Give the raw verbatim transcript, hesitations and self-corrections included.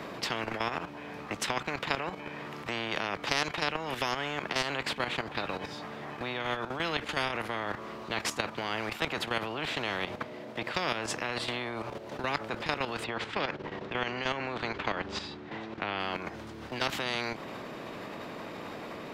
tone wah, the talking pedal, the uh, pan pedal, volume, and expression pedals. We are really proud of our Next Step line. We think it's revolutionary because as you rock the pedal with your foot, there are no moving parts. Um, nothing